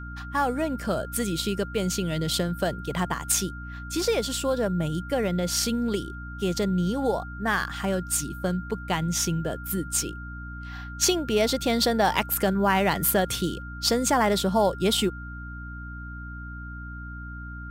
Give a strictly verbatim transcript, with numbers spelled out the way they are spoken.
还有认可自己是一个变性人的身份给他打气，其实也是说着每一个人的心里给着你我那还有几分不甘心的自己。性别是天生的 X 跟 Y 染色体，生下来的时候也许